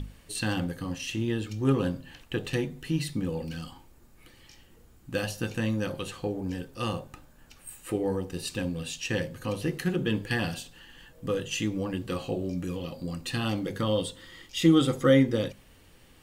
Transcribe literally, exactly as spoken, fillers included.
sign because she is willing to take piecemeal now. That's the thing that was holding it up for the stimulus check, because it could have been passed, but she wanted the whole bill at one time because she was afraid that